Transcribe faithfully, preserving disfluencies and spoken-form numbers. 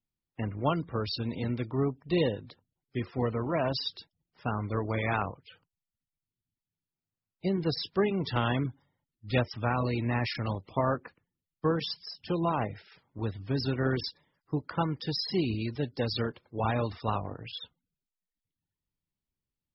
and one person in the group did, before the rest found their way out. In the springtime, Death Valley National Park bursts to life with visitors who come to see the desert wildflowers.